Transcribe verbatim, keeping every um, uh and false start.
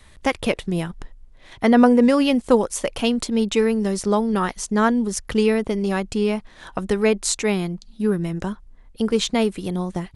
That kept me up, and among the million thoughts that came to me during those long nights, none was clearer than the idea of the Red Strand, you remember, English Navy and all that.